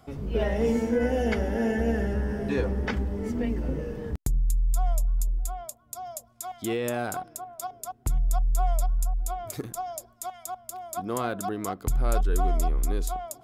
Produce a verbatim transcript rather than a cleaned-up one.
Yeah. Sprinkle. Yeah. You know I had to bring my compadre with me on this one.